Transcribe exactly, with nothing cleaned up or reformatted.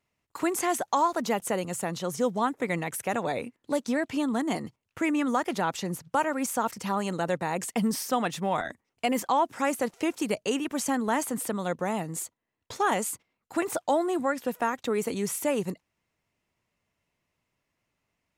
Quince has all the jet-setting essentials you'll want for your next getaway, like European linen, premium luggage options, buttery soft Italian leather bags, and so much more. And is all priced at fifty to eighty percent less than similar brands. Plus, Quince only works with factories that use safe and